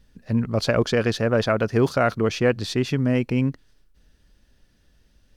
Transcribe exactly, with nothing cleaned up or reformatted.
En wat zij ook zeggen is, hè, wij zouden dat heel graag door shared decision making